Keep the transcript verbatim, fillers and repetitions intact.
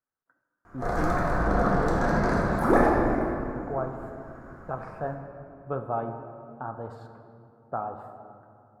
Gwaith darllen fyddai addysg daeth.